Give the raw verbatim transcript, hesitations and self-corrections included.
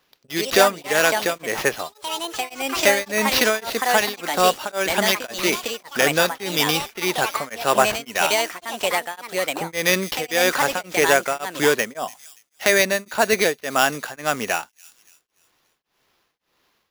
유점 일하락점 넷에서 해외는 칠월 십팔일부터 팔월 삼일까지 랩넌트 미니스트리 닷컴에서 받습니다. 국내는 개별 가상 계좌가 부여되며 해외는 카드 결제만 가능합니다.